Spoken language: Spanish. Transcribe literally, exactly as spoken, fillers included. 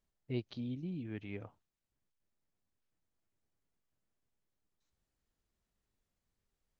Equilibrio.